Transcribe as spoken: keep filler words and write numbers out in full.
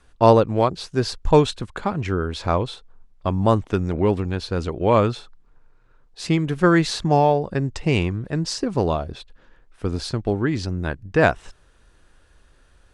All at once this post of conjurer's house, a month in the wilderness as it was, seemed very small and tame and civilized, for the simple reason that death